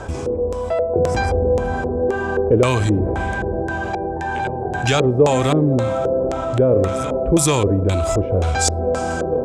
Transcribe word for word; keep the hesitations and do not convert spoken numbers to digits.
الهی گر زارم گر تو زاریدن خوش است.